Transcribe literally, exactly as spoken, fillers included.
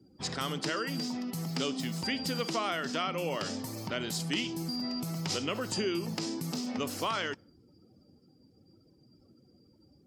Commentary? Go to feet to the fire dot org. That is feet, the number two, the fire.